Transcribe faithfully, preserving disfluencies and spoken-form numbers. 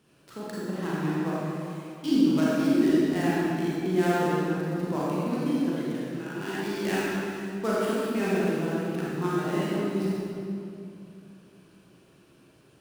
Och det här med att vara innovativ i, i arbetet att gå tillbaka i kollektivtrafiken. I en workshop som jag hörde var det handlade om